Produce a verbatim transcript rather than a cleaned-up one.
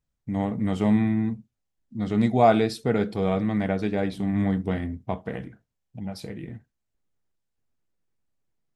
No, no son, no son iguales, pero de todas maneras ella hizo un muy buen papel en la serie.